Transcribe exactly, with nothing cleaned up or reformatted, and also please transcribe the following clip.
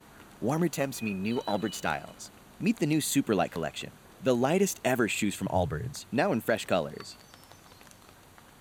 Warmer temps mean new Allbirds styles. Meet the new Superlight collection, the lightest ever shoes from Allbirds, now in fresh colors.